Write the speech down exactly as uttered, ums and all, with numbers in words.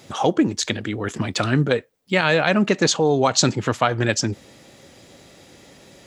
hoping it's going to be worth my time. But yeah, I, I don't get this whole watch something for five minutes and